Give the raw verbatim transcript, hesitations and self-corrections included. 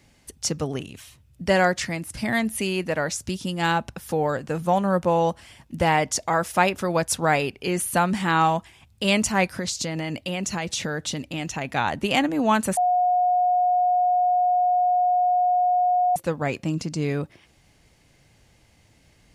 to believe. That our transparency, that our speaking up for the vulnerable, that our fight for what's right is somehow anti-Christian and anti-church and anti-God. The enemy wants us the right thing to do.